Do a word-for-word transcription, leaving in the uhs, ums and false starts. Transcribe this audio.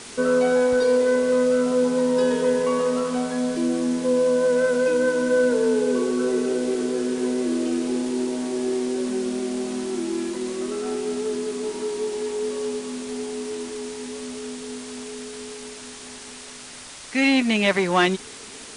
Good evening, everyone.